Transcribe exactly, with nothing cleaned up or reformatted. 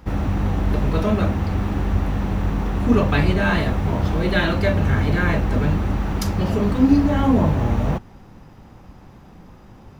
แต่ผมก็ต้องแบบพูดออกไปให้ได้อะบอกเขาให้ได้แล้วแก้ปัญหาให้ได้แต่มันบางคนก็งี่เง่าอ่ะหมอ